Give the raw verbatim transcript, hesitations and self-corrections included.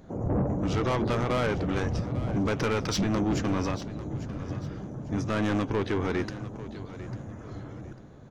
Жираф догорает, блядь. Беттеры отошли на бучу назад. И здание напротив горит.